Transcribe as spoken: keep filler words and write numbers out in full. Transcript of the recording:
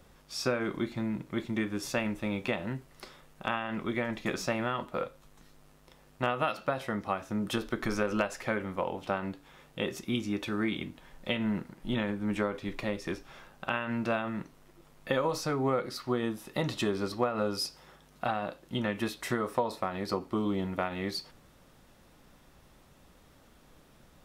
So we can we can do the same thing again, and we're going to get the same output. Now that's better in Python just because there's less code involved and it's easier to read in, you know, the majority of cases, and um, it also works with integers as well as uh, you know, just true or false values or Boolean values.